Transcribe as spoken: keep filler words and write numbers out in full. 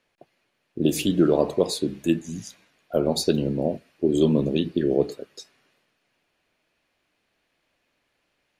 Les filles de l'Oratoire se dédient à l'enseignement, aux aumôneries et aux retraites.